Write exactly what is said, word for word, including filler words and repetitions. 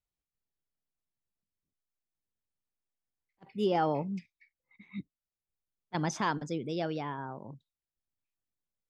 แป๊บเดียวแต่มัทฉะมันจะอยู่ได้ยาว